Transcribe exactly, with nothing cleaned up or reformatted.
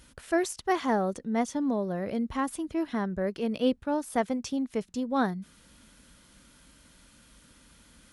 first beheld Meta Möller in passing through Hamburg in April seventeen fifty-one.